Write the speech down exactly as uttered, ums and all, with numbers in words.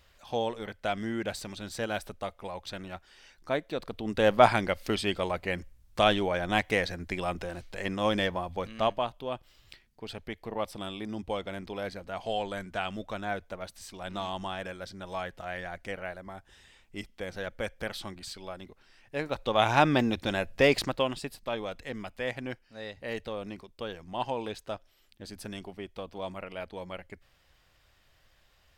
Hall yrittää myydä semmoisen selästä taklauksen, ja kaikki, jotka tuntee vähänkään fysiikallakin tajua ja näkee sen tilanteen, että ei, noin ei vaan voi mm. tapahtua, kun se pikku ruotsalainen linnunpoikainen tulee sieltä ja Hall lentää muka näyttävästi sillä mm. naamaa edellä sinne laitaan ja jää keräilemään itteensä, ja Petterssonkin sillä niin kuin, eikä katsoo vähän hämmennyttynä, että teiks mä ton, sit se tajuaa, että en mä tehnyt, niin. ei toi on, niin kuin, toi on mahdollista, ja sit se niin kuin viittoo tuomarille ja tuomarikin